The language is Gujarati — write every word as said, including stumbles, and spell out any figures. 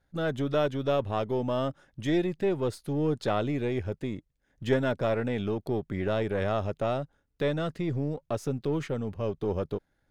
ના જુદા જુદા ભાગોમાં જે રીતે વસ્તુઓ ચાલી રહી હતી, જેના કારણે લોકો પીડાઈ રહ્યા હતા, તેનાથી હું અસંતોષ અનુભવતો હતો.